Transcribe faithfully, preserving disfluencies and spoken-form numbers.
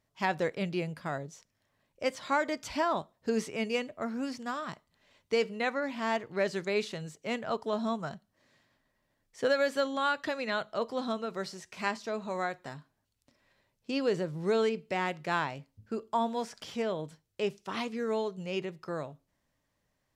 have their Indian cards. It's hard to tell who's Indian or who's not. They've never had reservations in Oklahoma. So there was a law coming out, Oklahoma versus Castro Huerta. He was a really bad guy who almost killed a five-year-old Native girl.